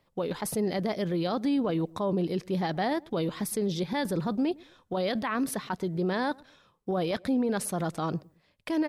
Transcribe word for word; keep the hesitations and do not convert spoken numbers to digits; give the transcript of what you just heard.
ويحسن الأداء الرياضي ويقاوم الالتهابات ويحسن الجهاز الهضمي ويدعم صحة الدماغ ويقي من السرطان. كان